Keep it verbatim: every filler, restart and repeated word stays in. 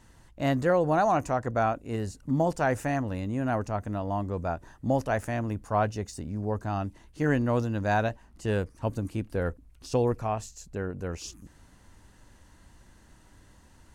And Daryl, what I want to talk about is multifamily, and you and I were talking not long ago about multifamily projects that you work on here in Northern Nevada to help them keep their solar costs, their their